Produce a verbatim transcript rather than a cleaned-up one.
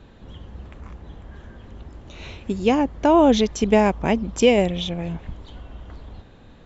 я тоже тебя поддерживаю